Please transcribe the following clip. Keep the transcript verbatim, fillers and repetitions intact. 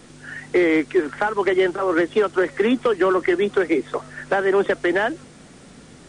Eh, que, salvo que haya entrado recién otro escrito, yo lo que he visto es eso, la denuncia penal